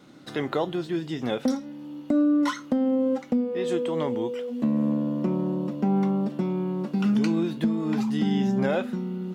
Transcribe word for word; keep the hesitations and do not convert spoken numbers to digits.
Trim chord douze douze dix-neuf. Et je tourne en boucle. douze douze dix-neuf.